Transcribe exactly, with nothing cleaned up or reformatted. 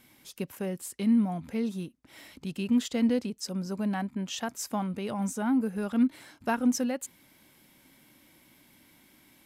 Gipfels in Montpellier. Die Gegenstände, die zum sogenannten Schatz von Béhanzin gehören, waren zuletzt